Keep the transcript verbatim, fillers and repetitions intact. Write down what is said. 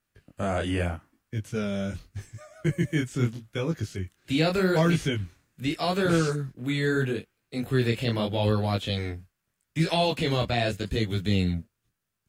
Uh, yeah. It's a, it's a delicacy. The other... Artisan. The, the other weird inquiry that came up while we were watching... These all came up as the pig was being